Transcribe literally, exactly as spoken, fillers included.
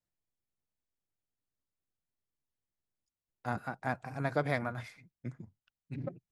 อ่าอ่าอ่าอันนั้นก็แพงแล้วนะ